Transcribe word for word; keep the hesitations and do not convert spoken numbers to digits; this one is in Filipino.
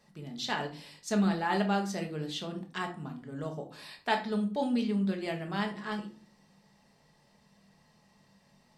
pinansyal sa mga lalabag sa regulasyon at manloloko. tatlong milyong dolyar naman ang